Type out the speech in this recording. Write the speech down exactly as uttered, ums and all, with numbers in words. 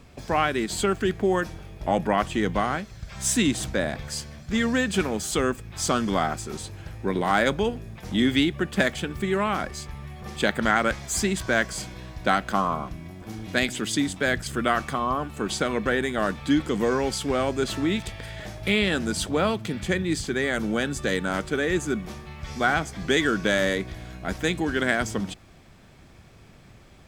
Friday Surf Report, all brought to you by C-Specs, the original surf sunglasses. Reliable U V protection for your eyes. Check them out at C Specs dot com. Thanks for C Specs dot com for celebrating our Duke of Earl swell this week. And the swell continues today on Wednesday. Now, today is the last bigger day. I think we're going to have some